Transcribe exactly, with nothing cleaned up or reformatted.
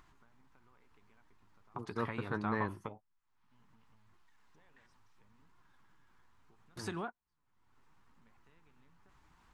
فاهم انت اللي هو ايه كجرافيك، انت تعرف بالظبط تتخيل، فنان. تعرف م- م- م. زي الرسم فاهمني. وفي نفس نفس الوقت محتاج ان انت